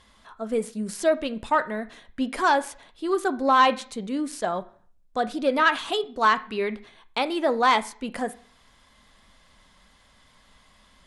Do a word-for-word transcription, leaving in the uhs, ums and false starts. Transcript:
of his usurping partner because he was obliged to do so, but he did not hate Blackbeard any the less because